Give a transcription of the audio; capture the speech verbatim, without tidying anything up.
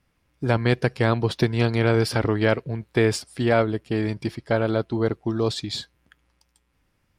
La meta que ambos tenían era desarrollar un test fiable que identificara la tuberculosis.